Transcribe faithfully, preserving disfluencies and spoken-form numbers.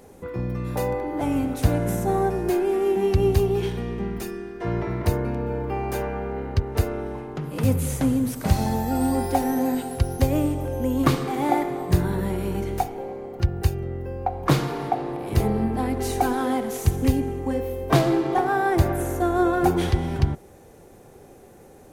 Playing tricks on me. It seems colder lately at night, and I try to sleep with the lights on.